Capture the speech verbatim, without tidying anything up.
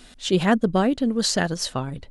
She had the bite and was satisfied.